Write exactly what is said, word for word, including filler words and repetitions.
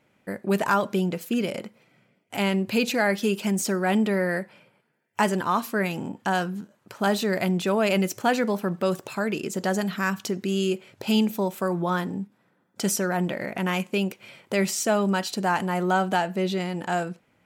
without being defeated. And patriarchy can surrender as an offering of pleasure and joy, and it's pleasurable for both parties. It doesn't have to be painful for one to surrender. And I think there's so much to that. And I love that vision of